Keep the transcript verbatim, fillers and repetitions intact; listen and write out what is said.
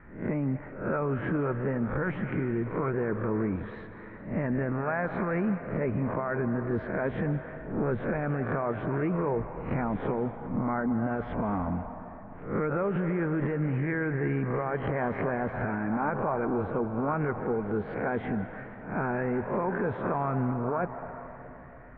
those who have been persecuted for their beliefs. And then lastly, taking part in the discussion was Family Talk's legal counsel, Martin Nussbaum. For those of you who didn't hear the broadcast last time, I thought it was a wonderful discussion. Uh, it focused on what